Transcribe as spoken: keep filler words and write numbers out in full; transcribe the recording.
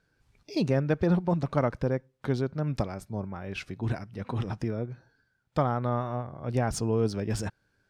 Igen, de például pont a karakterek között nem találsz normális figurát gyakorlatilag. Talán a, a gyászoló özvegyezen.